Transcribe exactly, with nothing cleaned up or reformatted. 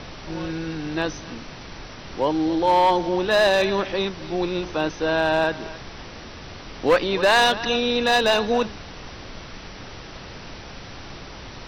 النسل والله لا يحب الفساد. وإذا قيل له